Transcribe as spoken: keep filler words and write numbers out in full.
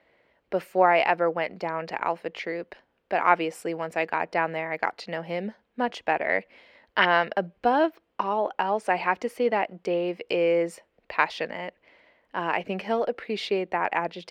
before I ever went down to Alpha Troop. But obviously, once I got down there, I got to know him much better. Um, above all else, I have to say that Dave is passionate. Uh, I think he'll appreciate that adjective